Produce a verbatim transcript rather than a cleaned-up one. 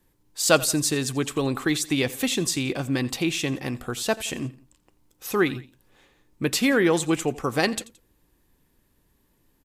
Substances which will increase the efficiency of mentation and perception. three. Materials which will prevent